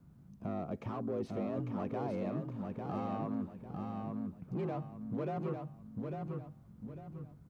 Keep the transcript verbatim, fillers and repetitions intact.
uh, a Cowboys fan, uh, like I am, like I am, um, um, you know, whatever, whatever, whatever.